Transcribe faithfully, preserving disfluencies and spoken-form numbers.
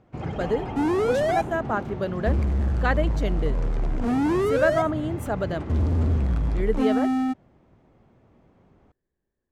புஷ்பலதா பார்த்திபனுடன் கதை செண்டு. சிவகாமியின் சபதம். எழுதியவர்